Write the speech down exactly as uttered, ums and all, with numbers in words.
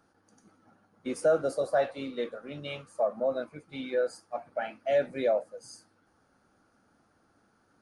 He served the society, later renamed, for more than fifty years, occupying every office.